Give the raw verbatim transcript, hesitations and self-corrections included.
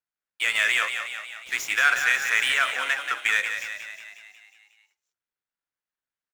Y añadió, suicidarse sería una estupidez.